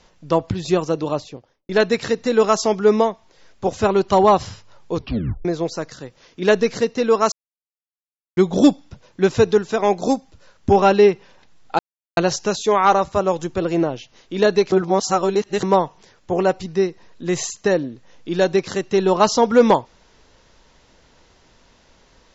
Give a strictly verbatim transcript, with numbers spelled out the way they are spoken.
dans plusieurs adorations. Il a décrété le rassemblement pour faire le tawaf autour de la maison sacrée. Il a décrété le rassemblement, le groupe, le fait de le faire en groupe pour aller à la station Arafat lors du pèlerinage. Il a décrété le relèvement pour lapider les stèles. Il a décrété le rassemblement